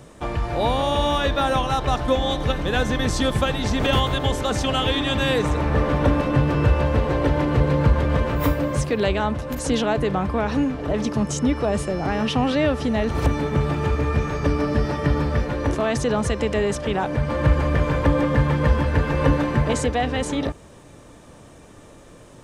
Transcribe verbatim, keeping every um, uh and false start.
Oh, et bien alors là par contre, mesdames et messieurs, Fanny Gibert en démonstration, la réunionnaise. C'est que de la grimpe. Si je rate, et ben quoi, la vie continue quoi, ça va rien changer au final. Faut rester dans cet état d'esprit là. Et c'est pas facile.